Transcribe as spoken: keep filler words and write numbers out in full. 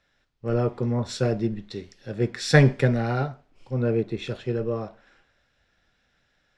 Voilà comment ça a débuté. Avec cinq canards qu'on avait été chercher là-bas